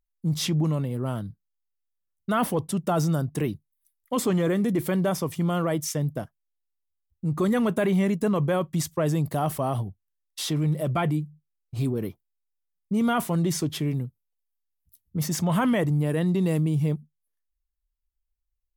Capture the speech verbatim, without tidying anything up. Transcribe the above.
nchigbu nọ n'Iran. N'afọ two thousand three, o sonyere ndị Defenders of Human Rights Center, nke onye nwetara ihe nrite Nobel Peace Prize nke afọ ahụ, Shirin Ebadi, hiwere. N'ime afọ ndị sochirinụ, Missus Mohammed nyere ndị na-eme ihe